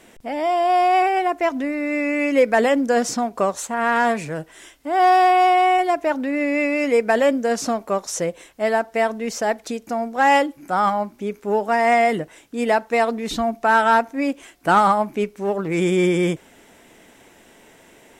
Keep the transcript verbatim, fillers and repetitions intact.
Elle a perdu les baleines de son corsage, elle a perdu les baleines de son corset, elle a perdu sa petite ombrelle, tant pis pour elle, il a perdu son parapluie, tant pis pour lui.